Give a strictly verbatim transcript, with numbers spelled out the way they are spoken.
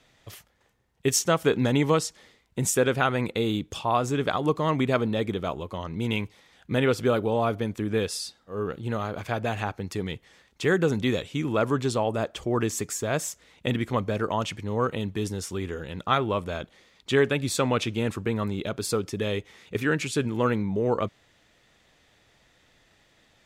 It's stuff that many of us, instead of having a positive outlook on, we'd have a negative outlook on, meaning many of us would be like, well, I've been through this, or, you know, I've had that happen to me. Jared doesn't do that. He leverages all that toward his success and to become a better entrepreneur and business leader. And I love that. Jared, thank you so much again for being on the episode today. If you're interested in learning more about